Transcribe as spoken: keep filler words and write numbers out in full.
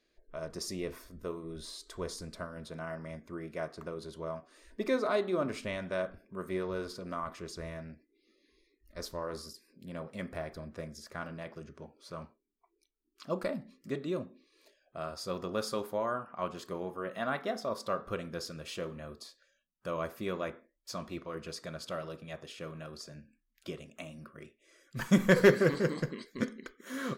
uh, to see if those twists and turns in Iron Man three got to those as well. Because I do understand that reveal is obnoxious, and as far as, you know, impact on things, it's kind of negligible. So, okay, good deal. Uh, so the list so far, I'll just go over it. And I guess I'll start putting this in the show notes, though I feel like some people are just going to start looking at the show notes and getting angry.